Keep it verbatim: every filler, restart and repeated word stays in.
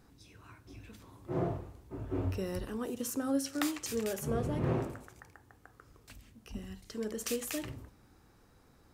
You are beautiful. Good. I want you to smell this for me. Tell me what it smells like. Good. Tell me what this tastes like.